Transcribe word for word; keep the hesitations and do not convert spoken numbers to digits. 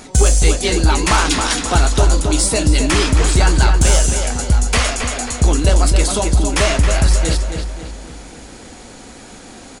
fuerte en la mano para todos mis enemigos y a la verga, con levas que son culebras.